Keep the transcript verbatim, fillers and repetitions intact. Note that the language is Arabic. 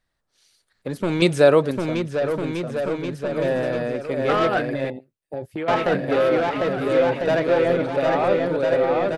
كان اسمه ميت ذا روبنسون ميت ذا روبنسون آه كان جايب لك ان في واحد في واحد مشترك يعني